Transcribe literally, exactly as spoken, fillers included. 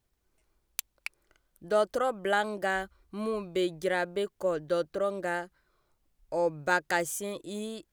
Dotoro blanga mu be gira beko dotoro nga o bakasien i